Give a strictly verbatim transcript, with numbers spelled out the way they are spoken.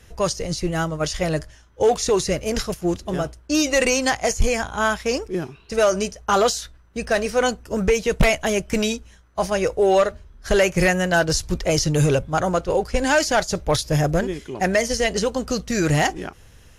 kosten in Suriname waarschijnlijk ook zo zijn ingevoerd, omdat ja. iedereen naar S H A ging. Ja. Terwijl niet alles, je kan niet voor een, een beetje pijn aan je knie of aan je oor gelijk rennen naar de spoedeisende hulp. Maar omdat we ook geen huisartsenposten hebben. Nee, en mensen zijn, dus ook een cultuur, hè? Ja.